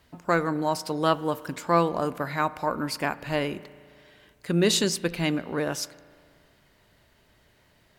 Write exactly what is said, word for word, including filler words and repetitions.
program lost a level of control over how partners got paid. Commissions became at risk.